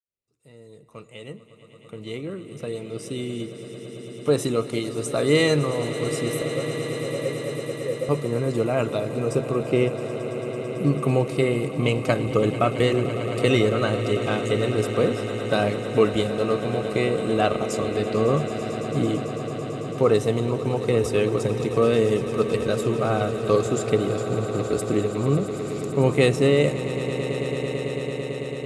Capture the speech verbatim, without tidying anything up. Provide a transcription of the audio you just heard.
eh, con Eren, con Jaeger, sabiendo si, pues, si lo que hizo está bien o pues, si está... Opiniones, yo la verdad, yo no sé por qué, como que me encantó el papel que le dieron a, a Eren después, o sea, volviéndolo como que la razón de todo y por ese mismo como que deseo egocéntrico de proteger a, su, a todos sus queridos, como incluso destruir el mundo, como que ese